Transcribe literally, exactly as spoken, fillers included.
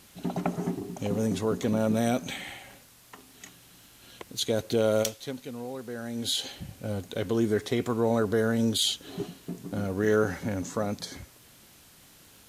Everything's working on that. It's got uh, Timken roller bearings. Uh, I believe they're tapered roller bearings, uh, rear and front.